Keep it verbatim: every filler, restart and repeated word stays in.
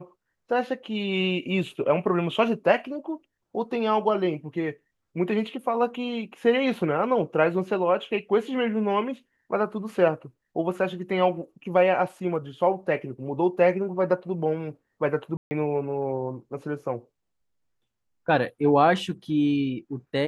Você acha que isso é um problema só de técnico ou tem algo além? Porque muita gente que fala que, que seria isso, né? Ah, não, traz o Ancelotti, que aí com esses mesmos nomes vai dar tudo certo. Ou você acha que tem algo que vai acima de só o técnico? Mudou o técnico, vai dar tudo bom, vai dar tudo bem no, no- na seleção. Cara, eu acho que o